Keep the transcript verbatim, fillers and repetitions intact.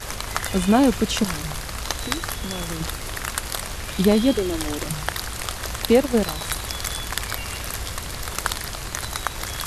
Знаю почему. Ты малый. Я еду на море. Первый раз.